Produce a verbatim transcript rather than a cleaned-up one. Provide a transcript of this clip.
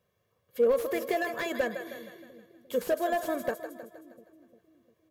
في وسط الكلام أيضا تكتب ولا تنطق.